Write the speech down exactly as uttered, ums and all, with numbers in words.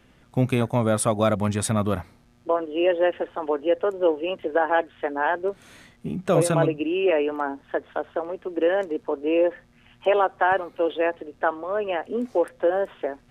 Com quem eu converso agora? Bom dia, senadora. Bom dia, Jefferson. Bom dia a todos os ouvintes da Rádio Senado. Então, Foi senador... uma alegria e uma satisfação muito grande poder relatar um projeto de tamanha importância